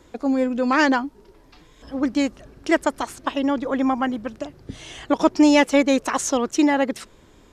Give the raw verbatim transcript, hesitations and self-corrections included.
راكم يولدوا معانا. ولدي ثلاثة تاع الصباح ينوض يقول لي ماما راني بردان. القطنيات هذا يتعصروا تينا راقد